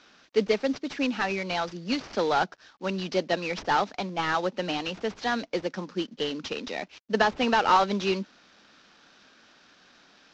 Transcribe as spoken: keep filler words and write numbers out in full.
The difference between how your nails used to look when you did them yourself and now with the Mani system is a complete game changer. The best thing about Olive and June